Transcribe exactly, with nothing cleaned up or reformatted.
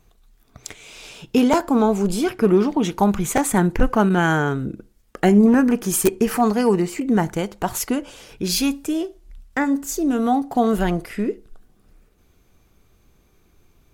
Et là, comment vous dire que le jour où j'ai compris ça, c'est un peu comme un, un immeuble qui s'est effondré au-dessus de ma tête parce que j'étais intimement convaincue